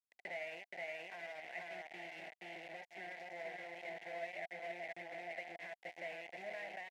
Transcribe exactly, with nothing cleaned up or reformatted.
today. Today, um, I think the, the listeners will really enjoy everything, everything that you have to say. You and I met